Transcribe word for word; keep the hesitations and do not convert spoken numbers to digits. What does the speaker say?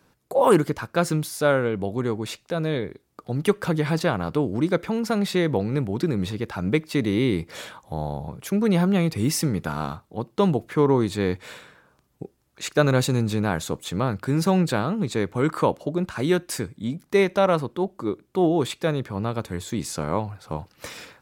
꼭 이렇게 닭가슴살을 먹으려고 식단을 엄격하게 하지 않아도 우리가 평상시에 먹는 모든 음식에 단백질이 어, 충분히 함량이 돼 있습니다. 어떤 목표로 이제 식단을 하시는지는 알 수 없지만 근성장, 이제 벌크업 혹은 다이어트 이때에 따라서 또, 그, 또 식단이 변화가 될 수 있어요. 그래서